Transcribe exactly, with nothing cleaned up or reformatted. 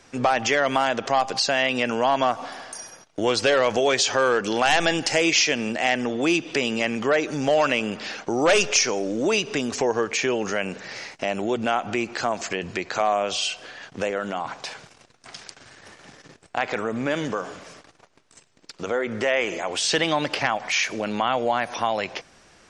by Jeremiah the prophet, saying, in Ramah was there a voice heard, lamentation and weeping and great mourning, Rachel weeping for her children, and would not be comforted because they are not. I can remember the very day I was sitting on the couch when my wife Holly